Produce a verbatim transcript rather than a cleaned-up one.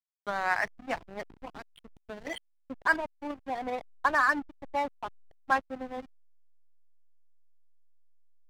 يعني بس أنا أقول يعني أنا عندي تكيف مثلا